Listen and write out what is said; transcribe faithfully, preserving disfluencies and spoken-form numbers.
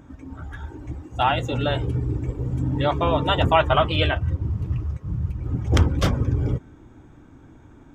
ซ้ายสุดเลยเดี๋ยวเขาน่าจะซอยสารพีแหละ